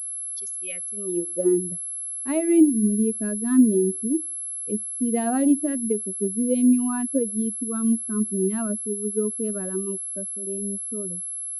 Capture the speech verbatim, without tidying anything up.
Kisiatin, Uganda. Irene Muliika agambye nti essira balitadde ku kuziba emiwaato egiyitibwa mu kkampuni n'abasuubuzi okwebalama okusasula emisolo.